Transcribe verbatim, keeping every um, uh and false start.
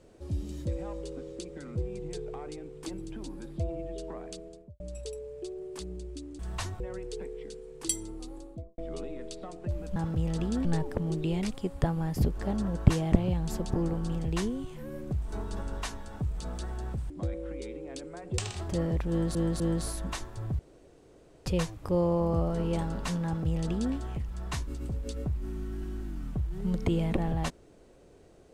It helps the speaker lead his audience into the scene he described. Picture. Usually it's something that enam mili. Nah, kemudian kita masukkan mutiara yang sepuluh mili. Terus ceko yang enam mili, mutiara lagi.